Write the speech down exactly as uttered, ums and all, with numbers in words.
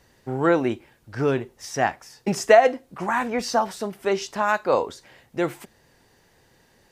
really good sex. Instead, grab yourself some fish tacos. They're